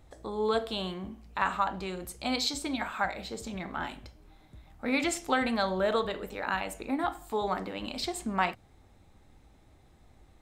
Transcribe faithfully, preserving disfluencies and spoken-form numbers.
looking at hot dudes, and it's just in your heart, it's just in your mind. Or you're just flirting a little bit with your eyes, but you're not full on doing it. It's just micro.